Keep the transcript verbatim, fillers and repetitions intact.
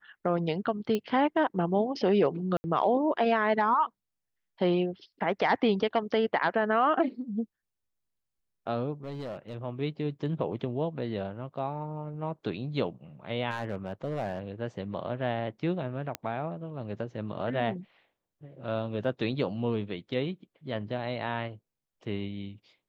rồi những công ty khác á, mà muốn sử dụng người mẫu A I đó thì phải trả tiền cho công ty tạo ra nó. Ừ, bây giờ em không biết chứ chính phủ Trung Quốc bây giờ nó có nó tuyển dụng A I rồi mà, tức là người ta sẽ mở ra, trước anh mới đọc báo á, tức là người ta sẽ mở ra, Ừ. ờ, người ta tuyển dụng mười vị trí dành cho A I, thì